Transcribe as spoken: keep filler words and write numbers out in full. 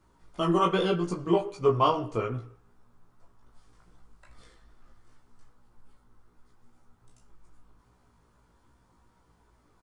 I'm gonna be able to block the mountain.